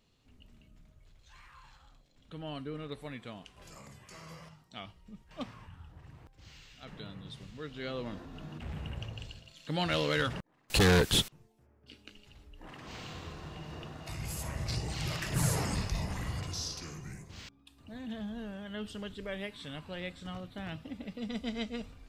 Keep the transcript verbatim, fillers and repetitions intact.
Come on, do another funny taunt. Oh. I've done this one. Where's the other one? Come on, elevator. Carrots. I know so much about Hexen. I play Hexen all the time.